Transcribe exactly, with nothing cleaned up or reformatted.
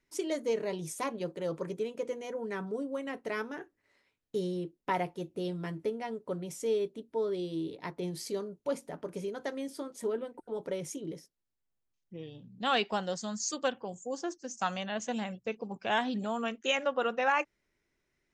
Fáciles de realizar, yo creo, porque tienen que tener una muy buena trama eh, para que te mantengan con ese tipo de atención puesta, porque si no también son, se vuelven como predecibles. Sí. No, y cuando son súper confusas, pues también a veces la gente como que, ay, no, no entiendo por dónde va.